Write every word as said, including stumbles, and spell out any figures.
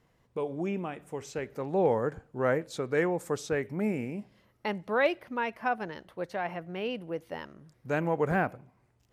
But we might forsake the Lord, right? So they will forsake me. And break my covenant, which I have made with them. Then what would happen?